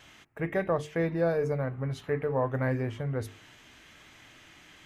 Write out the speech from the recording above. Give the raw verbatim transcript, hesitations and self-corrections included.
Cricket Australia is an administrative organisation